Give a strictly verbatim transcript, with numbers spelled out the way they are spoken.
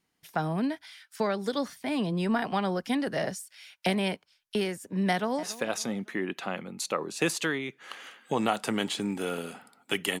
phone for a little thing, and you might want to look into this, and it is metal. It's a fascinating period of time in Star Wars history. Well, not to mention the the Gen